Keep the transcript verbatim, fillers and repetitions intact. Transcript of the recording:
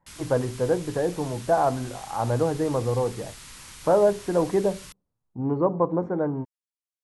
فالاستادات بتاعتهم وبتاع عمل- عملوها زي مزارات يعني. فبس لو كده نظبط مثلا